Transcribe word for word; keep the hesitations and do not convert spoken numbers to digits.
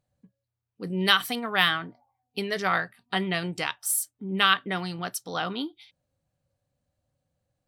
with nothing around, in the dark, unknown depths, not knowing what's below me.